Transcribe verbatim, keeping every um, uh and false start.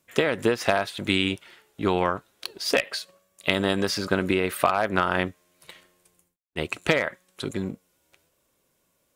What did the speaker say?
there, this has to be your six. And then this is going to be a five nine naked pair. So we can